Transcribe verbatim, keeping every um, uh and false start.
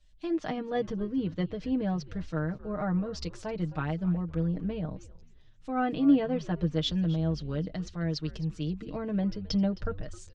Hence I am led to believe that the females prefer or are most excited by the more brilliant males. For on any other supposition the males would, as far as we can see, be ornamented to no purpose.